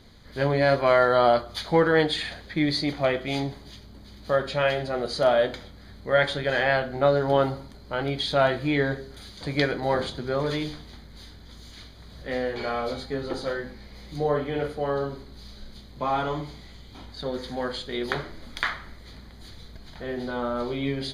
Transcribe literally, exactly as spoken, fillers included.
Then we have our uh, quarter inch P V C piping for our chines on the side. We're actually going to add another one on each side here to give it more stability. And uh, this gives us our more uniform bottom, so it's more stable. And uh, we use